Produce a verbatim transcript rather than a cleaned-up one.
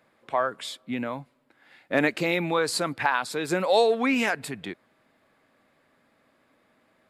parks, you know. And it came with some passes, and all we had to do